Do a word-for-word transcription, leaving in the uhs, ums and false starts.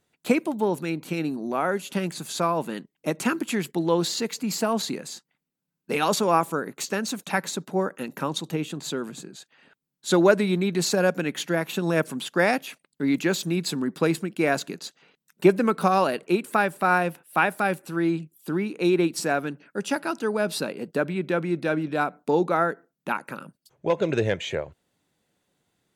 capable of maintaining large tanks of solvent at temperatures below sixty Celsius. They also offer extensive tech support and consultation services. So whether you need to set up an extraction lab from scratch or you just need some replacement gaskets, give them a call at eight five five, five five three, three eight eight seven or check out their website at w w w dot bogart dot com. Welcome to the Hemp Show.